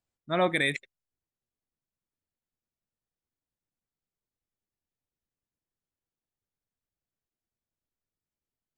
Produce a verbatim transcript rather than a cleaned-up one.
¿No lo crees?